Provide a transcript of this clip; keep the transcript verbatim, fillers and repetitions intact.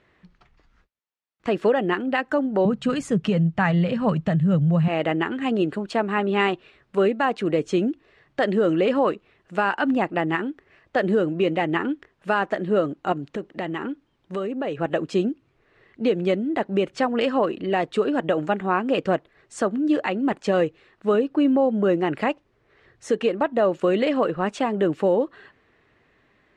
Thành phố Đà Nẵng đã công bố chuỗi sự kiện tại lễ hội tận hưởng mùa hè Đà Nẵng hai không hai hai với ba chủ đề chính: tận hưởng lễ hội và âm nhạc Đà Nẵng, tận hưởng biển Đà Nẵng và tận hưởng ẩm thực Đà Nẵng với bảy hoạt động chính. Điểm nhấn đặc biệt trong lễ hội là chuỗi hoạt động văn hóa nghệ thuật Sống như ánh mặt trời với quy mô mười nghìn khách. Sự kiện bắt đầu với lễ hội hóa trang đường phố